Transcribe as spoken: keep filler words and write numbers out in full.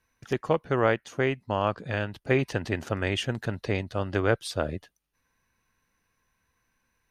The copyright, trademark, and patent information contained on the website.